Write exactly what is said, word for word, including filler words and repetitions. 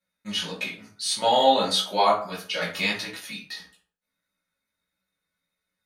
Strange looking, small and squat with gigantic feet.